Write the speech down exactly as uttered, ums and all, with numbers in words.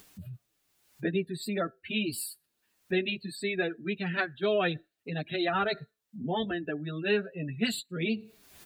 They need to see our peace. They need to see that we can have joy in a chaotic moment that we live in history,